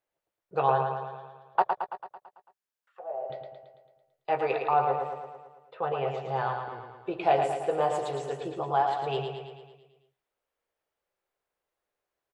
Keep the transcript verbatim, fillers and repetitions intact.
gone. Every August twentieth now, because the messages that people left me